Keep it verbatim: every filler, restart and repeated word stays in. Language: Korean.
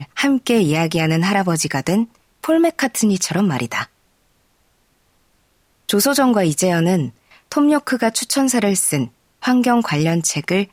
함께 이야기하는 할아버지가 된 폴 맥카트니처럼 말이다. 조소정과 이재현은 톰 요크가 추천사를 쓴 환경 관련 책을